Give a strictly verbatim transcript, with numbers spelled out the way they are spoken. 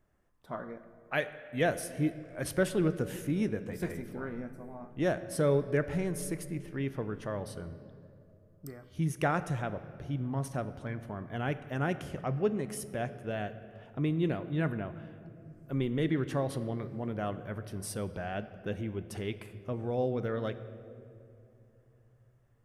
target. I yes, he especially with the fee that they pay. sixty-three, that's a lot. Yeah, so they're paying sixty-three for Richarlison. Yeah, he's got to have a. He must have a plan for him, and I and I I wouldn't expect that. I mean, you know, you never know. I mean, maybe Richarlison wanted wanted out of Everton so bad that he would take a role where they were like,